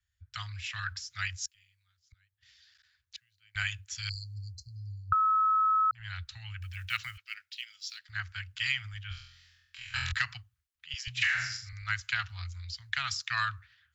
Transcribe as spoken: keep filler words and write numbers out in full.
dumb Sharks Knights game last night, Tuesday night. Uh, maybe not totally, but they're definitely the better team in the second half of that game, and they just had a couple easy chances and Knights capitalized on them. So I'm kind of scarred